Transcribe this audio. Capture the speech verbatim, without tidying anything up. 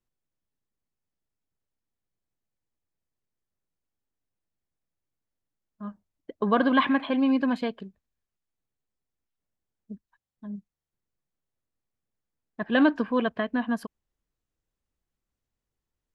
اه، وبرضه لأحمد حلمي ميدو مشاكل. افلام الطفولة بتاعتنا واحنا صغيرين.